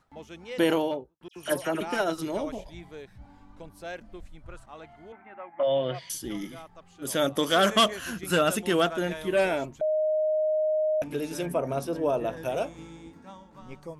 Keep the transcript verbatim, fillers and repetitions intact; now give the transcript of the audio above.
Może nie Pero dużo attradas, ¿no? Concertos, impresas, ale głównie dał oh, sí. Se me antojaron. Se me hace que voy a tener que ir a... ¿Qué les dicen farmacias Guadalajara?